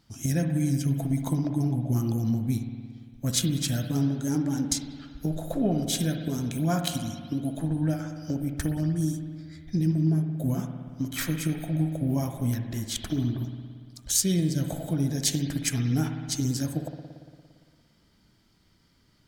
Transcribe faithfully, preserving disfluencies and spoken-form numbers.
era guyinza okubika omugongo gwange omubi. Wakibi kyava amugamba nti okukuba omukira gwange waakiri ngukulula mu bitoomi ne mu maggwa mu kifo ky'okugukuwaako yadde ekitundu. Siyinza kukolera kintu kyonna kiyinza kuku